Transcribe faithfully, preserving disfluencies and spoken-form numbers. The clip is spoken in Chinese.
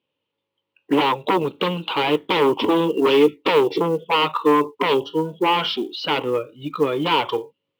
网贡灯台报春为报春花科报春花属下的一个亚种。